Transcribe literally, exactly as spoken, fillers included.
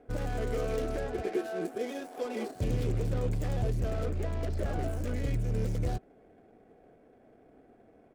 Bad girl, the bitch is big as funny shit. It's no cash out, cash out.